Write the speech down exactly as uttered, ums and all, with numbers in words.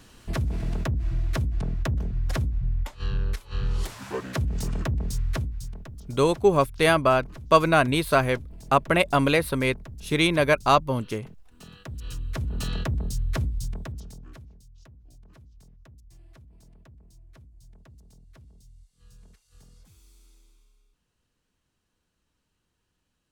ਦੋ ਕੁ ਹਫ਼ਤਿਆਂ ਬਾਅਦ ਭਵਨਾਨੀ ਸਾਹਿਬ ਆਪਣੇ ਅਮਲੇ ਸਮੇਤ ਸ੍ਰੀਨਗਰ ਆ ਪਹੁੰਚੇ.